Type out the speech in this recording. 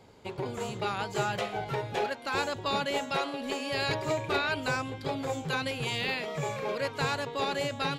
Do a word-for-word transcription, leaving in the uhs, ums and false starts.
কুড়ি বাজারে ওরে তারপরে বান্ধিয়া খোপা নাম থুনুম টানে ওরে তারপরে